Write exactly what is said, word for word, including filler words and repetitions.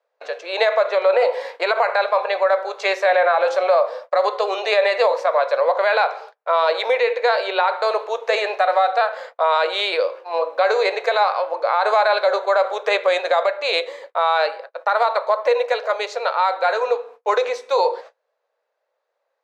ఈ నేపథ్యంలోనే ఇళ్ల పట్టాల పంపిణీ కూడా పూర్తి చేసేయాలనే ఆలోచనలో ప్రభుత్వం ఉంది అనేది ఒక సమాచారం. ఒకవేళ ఇమీడియట్ గా ఈ లాక్డౌన్ పూర్తయిన తర్వాత ఈ గడువు ఎన్నికల ఆరు వారాల గడువు కూడా పూర్తయిపోయింది కాబట్టి తర్వాత కొత్త ఎన్నికల కమిషన్ ఆ గడువును పొడిగిస్తూ